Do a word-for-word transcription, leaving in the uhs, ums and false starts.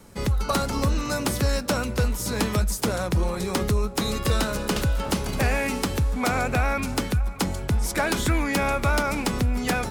Под лунным светом танцевать с тобою тут и так. Эй, мадам, скажу я вам,